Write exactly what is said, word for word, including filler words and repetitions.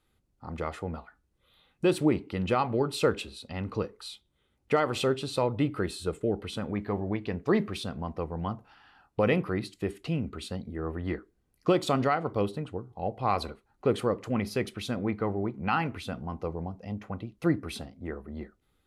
I'm Joshua Miller. This week in job board searches and clicks. Driver searches saw decreases of four percent week over week and three percent month over month, but increased fifteen percent year over year. Clicks on driver postings were all positive. Clicks were up twenty-six percent week over week, nine percent month over month, and twenty-three percent year over year.